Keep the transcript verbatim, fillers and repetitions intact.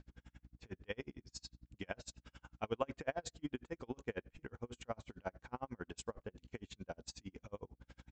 today's guest, I would like to ask you to take a look at peter hostroster dot com or disrupt education dot co.